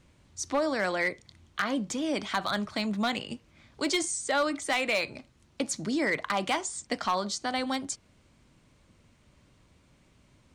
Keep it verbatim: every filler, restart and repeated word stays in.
Spoiler alert, I did have unclaimed money, which is so exciting. It's weird. I guess the college that I went to